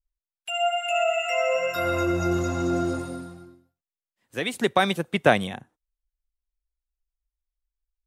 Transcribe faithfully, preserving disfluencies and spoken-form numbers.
Зависит ли память от питания?